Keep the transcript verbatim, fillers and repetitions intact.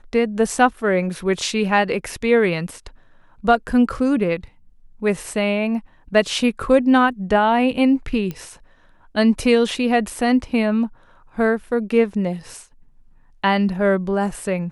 the sufferings which she had experienced, but concluded with saying that she could not die in peace until she had sent him her forgiveness and her blessing.